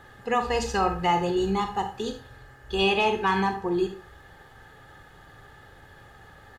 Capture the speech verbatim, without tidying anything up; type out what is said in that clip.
profesor de Adelina Patti, que era hermana política